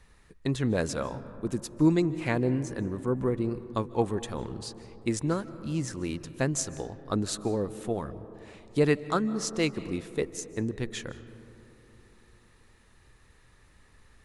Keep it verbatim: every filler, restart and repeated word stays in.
Intermezzo, with its booming cannons and reverberating of overtones, is not easily defensible on the score of form, yet it unmistakably fits in the picture.